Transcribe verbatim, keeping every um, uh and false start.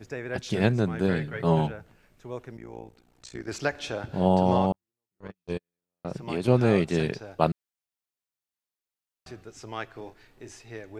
같긴 했는데 어. 어, 네. 예전에 이제 만